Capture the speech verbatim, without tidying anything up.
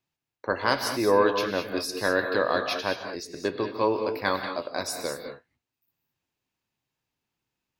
Perhaps the origin of this character archetype is the biblical account of Esther.